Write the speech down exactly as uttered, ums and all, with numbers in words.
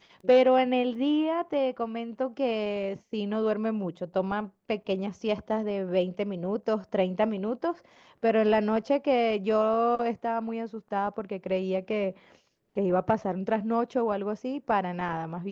Pero en el día te comento que si no duerme mucho, toma pequeñas siestas de veinte minutos, treinta minutos, pero en la noche que yo estaba muy asustada porque creía que, que iba a pasar un trasnocho o algo así, para nada, más